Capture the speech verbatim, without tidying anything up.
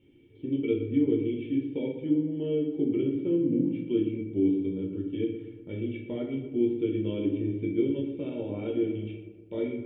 que no Brasil a gente sofre uma cobrança múltipla de imposto, né? Porque a gente paga imposto ali na hora de receber o nosso salário, a gente paga